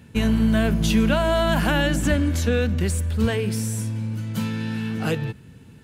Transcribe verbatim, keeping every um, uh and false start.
Lion of Judah has entered this place. A